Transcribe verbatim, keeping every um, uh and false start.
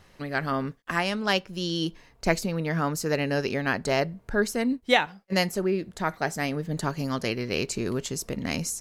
when we got home. I am like the text me when you're home so that I know that you're not dead person. Yeah. And then so we talked last night and we've been talking all day today too, which has been nice.